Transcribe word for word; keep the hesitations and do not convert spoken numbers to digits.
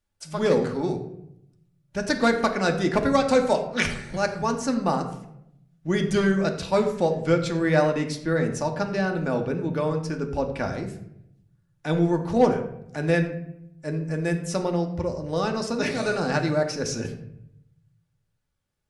It's fucking Will, cool. That's a great fucking idea. Copyright Tofop. Like once a month, we do a Tofop virtual reality experience. I'll come down to Melbourne. We'll go into the pod cave, and we'll record it, and then and and then someone will put it online or something. I don't know. How do you access it?